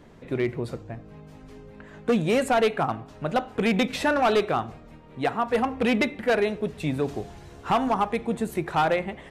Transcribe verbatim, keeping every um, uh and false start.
Accurate हो सकता है। तो ये सारे काम मतलब प्रिडिक्शन वाले काम, यहां पे हम प्रिडिक्ट कर रहे हैं कुछ चीजों को, हम वहां पे कुछ सिखा रहे हैं,